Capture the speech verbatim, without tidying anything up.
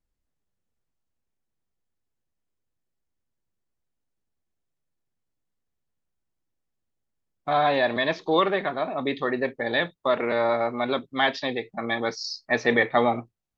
हाँ यार, मैंने स्कोर देखा था अभी थोड़ी देर पहले, पर अ, मतलब मैच नहीं देखता मैं, बस ऐसे ही बैठा हुआ हूँ।